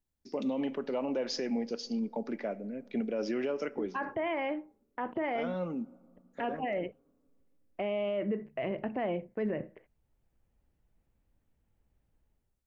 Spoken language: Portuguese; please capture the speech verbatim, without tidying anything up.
nome em Portugal não deve ser muito assim complicado, né? Porque no Brasil já é outra coisa. Até é, até é, Ah, caramba. até é. É, de- é, até é, pois é.